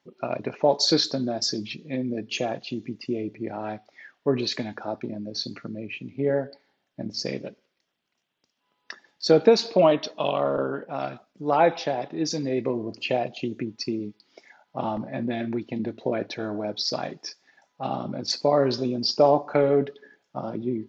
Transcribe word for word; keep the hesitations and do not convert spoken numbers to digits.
uh, default system message in the ChatGPT A P I. We're just going to copy in this information here and save it. So at this point, our uh, live chat is enabled with ChatGPT, um, and then we can deploy it to our website. Um, as far as the install code, uh, you